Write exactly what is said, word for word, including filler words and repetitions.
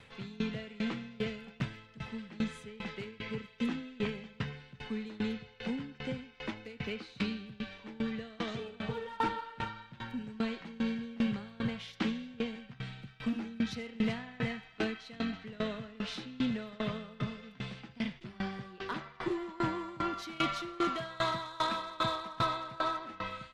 filarie, culise de curtie, culini punte, pete și culori. Numai inima mea știe cum din cerneală făceam flori și nori. Dar vai, acum ce ciudat!